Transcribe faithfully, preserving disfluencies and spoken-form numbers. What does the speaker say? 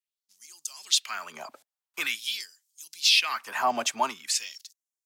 Real dollars piling up. In a year, you'll be shocked at how much money you've saved.